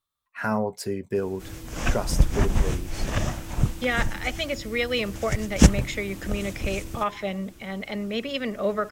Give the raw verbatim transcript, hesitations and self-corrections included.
how to build trust with employees? Yeah, I think it's really important that you make sure you communicate often and, and maybe even over